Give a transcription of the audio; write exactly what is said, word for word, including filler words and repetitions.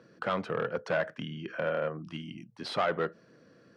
counter attack the um, the the cyber